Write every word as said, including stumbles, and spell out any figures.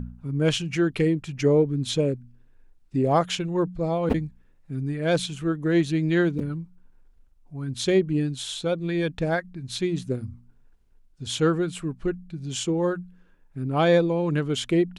A messenger came to Job and said, "The oxen were plowing and the asses were grazing near them, when Sabeans suddenly attacked and seized them. The servants were put to the sword, and I alone have escaped